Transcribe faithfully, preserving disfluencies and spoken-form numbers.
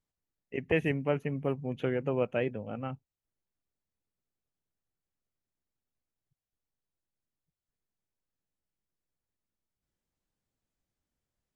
इतने simple simple पूछोगे तो बता ही दूंगा ना।